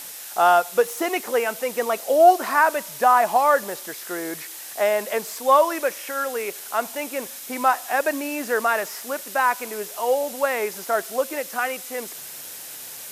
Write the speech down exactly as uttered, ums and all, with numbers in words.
Uh, but cynically, I'm thinking like old habits die hard, Mister Scrooge. And and slowly but surely, I'm thinking he might Ebenezer might have slipped back into his old ways and starts looking at Tiny Tim's